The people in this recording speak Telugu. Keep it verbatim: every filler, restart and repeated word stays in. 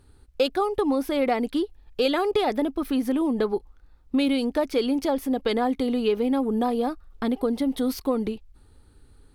ఎకౌంటు మూసేయడానికి ఎలాంటి అదనపు ఫీజులు ఉండవు. మీరు ఇంకా చెల్లించాల్సిన పెనాల్టీలు ఏవైనా ఉన్నాయా అని కొంచెం చూస్కోండి.